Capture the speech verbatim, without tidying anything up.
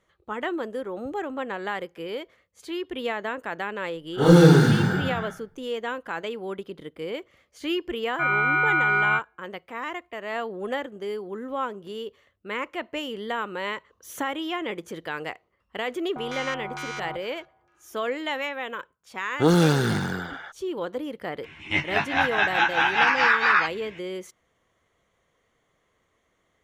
படம் வந்து ரொம்ப ரொம்ப நல்லா இருக்கு. ஸ்ரீபிரியா தான் கதாநாயகி. ஸ்ரீபிரியாவை சுற்றியே தான் கதை ஓடிக்கிட்டு இருக்கு. ஸ்ரீபிரியா ரொம்ப நல்லா அந்த கேரக்டரை உணர்ந்து உள்வாங்கி மேக்கப்பே இல்லாமல் சரியாக நடிச்சிருக்காங்க. ரஜினி வில்லனா நடிச்சிருக்காரு, சொல்லவே வேணாம், சான்ஸே இல்லை, பிச்சி உதறி இருக்காரு. ரஜினியோட அந்த இளமையான வயது